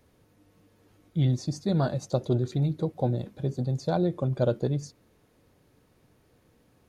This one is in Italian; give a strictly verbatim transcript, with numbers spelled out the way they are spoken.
Il sistema è stato definito come "presidenziale con caratteristiche